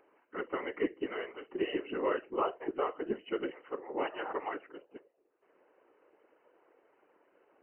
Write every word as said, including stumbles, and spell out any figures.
Представники кіноіндустрії вживають власних заходів щодо інформування громадськості.